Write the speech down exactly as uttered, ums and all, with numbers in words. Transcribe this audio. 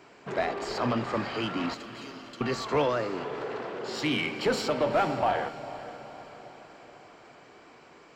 Bat summoned from Hades to destroy. See Kiss of the Vampire.